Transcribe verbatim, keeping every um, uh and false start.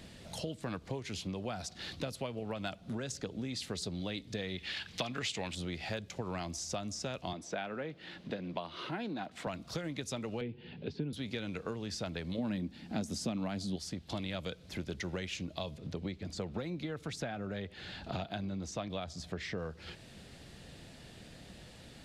cold front approaches from the west. That's why we'll run that risk at least for some late day thunderstorms as we head toward around sunset on Saturday. Then behind that front, clearing gets underway as soon as we get into early Sunday morning. As the sun rises, we'll see plenty of it through the duration of the weekend. So rain gear for Saturday uh, and then the sunglasses for sure.